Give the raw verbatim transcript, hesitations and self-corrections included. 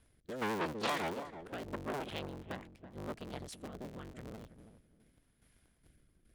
"Daddy!" cried the boy, hanging back and looking at his father wonderingly.